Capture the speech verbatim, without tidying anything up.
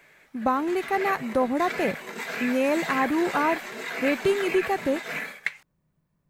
ᱵᱟᱝ ᱞᱮᱠᱟᱱᱟᱜ ᱫᱚᱲᱦᱟᱛᱮ ᱧᱮᱞ ᱟᱹᱨᱩ ᱟᱨ ᱨᱮᱴᱤᱝ ᱤᱫᱤ ᱠᱟᱛᱮ ?